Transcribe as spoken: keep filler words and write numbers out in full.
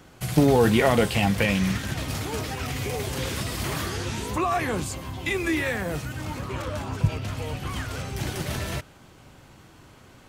for the other campaign. Flyers in the air.